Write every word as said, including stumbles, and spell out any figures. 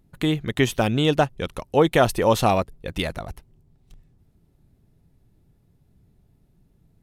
Me kysytään niiltä, jotka oikeasti osaavat ja tietävät.